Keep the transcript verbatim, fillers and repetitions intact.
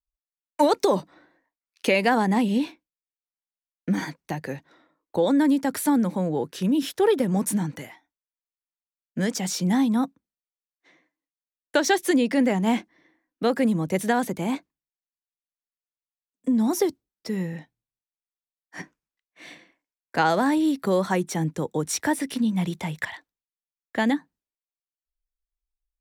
おっと、怪我はない？まったく、こんなにたくさんの本を君一人で持つなんて。無茶しないの。図書室に行くんだよね。僕にも手伝わせて。なぜって。かわいい後輩ちゃんとお近づきになりたいからかな。